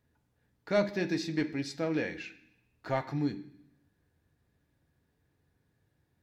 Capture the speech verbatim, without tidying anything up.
Как ты это себе представляешь? Как мы?